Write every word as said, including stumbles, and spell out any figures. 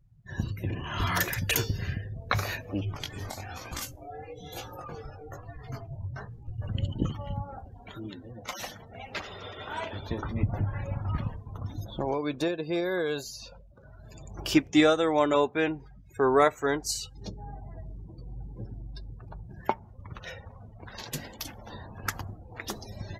It's getting harder to cut me. So what we did here is keep the other one open for reference.